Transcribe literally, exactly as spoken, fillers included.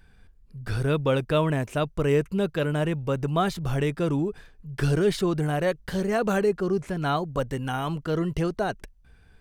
घरं बळकावण्याचा प्रयत्न करणारे बदमाश भाडेकरू घरं शोधणाऱ्या खऱ्या भाडेकरूचं नाव बदनाम करून ठेवतात.